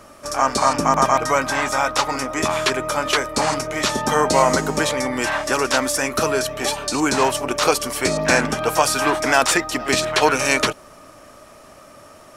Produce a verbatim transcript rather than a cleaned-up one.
I'm, I'm, I'm, I'm LeBron James, I dunk on this bitch. Get a contract, throw on the bitch. Curveball, make a bitch nigga miss. Yellow diamond, same color as pitch. Louis Lowe's with a custom fit. And the faucet look, and I'll take your bitch. Hold her hand,